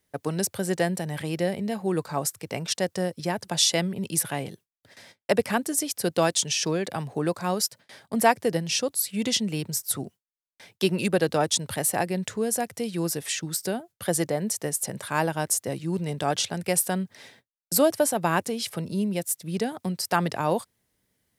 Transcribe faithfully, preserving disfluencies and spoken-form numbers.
der Bundespräsident eine Rede in der Holocaust-Gedenkstätte Yad Vashem in Israel. Er bekannte sich zur deutschen Schuld am Holocaust und sagte den Schutz jüdischen Lebens zu. Gegenüber der deutschen Presseagentur sagte Josef Schuster, Präsident des Zentralrats der Juden in Deutschland, gestern: So etwas erwarte ich von ihm jetzt wieder und damit auch,